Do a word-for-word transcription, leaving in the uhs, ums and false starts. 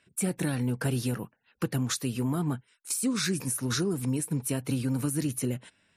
театральную карьеру, потому что ее мама всю жизнь служила в местном театре юного зрителя,